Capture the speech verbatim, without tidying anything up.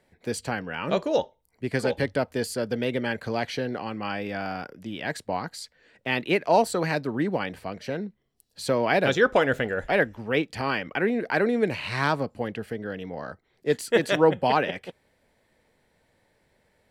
this time round. Oh, cool. Because cool. I picked up this uh, the Mega Man collection on my uh, the Xbox, and it also had the rewind function. So I had a, how's your pointer finger? I had a great time. I don't even I don't even have a pointer finger anymore. It's it's robotic.